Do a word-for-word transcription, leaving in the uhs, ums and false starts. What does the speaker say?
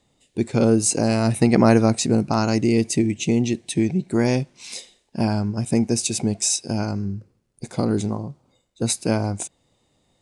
because uh, I think it might have actually been a bad idea to change it to the grey. Um, I think this just makes um, the colours and all just uh,